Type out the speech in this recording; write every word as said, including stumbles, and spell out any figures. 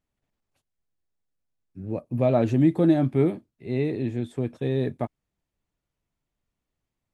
Vo- Voilà, je m'y connais un peu et je souhaiterais